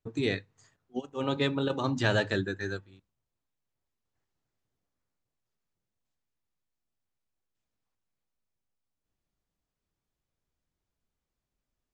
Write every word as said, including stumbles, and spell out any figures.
होती है, वो दोनों गेम मतलब हम ज्यादा खेलते थे तभी।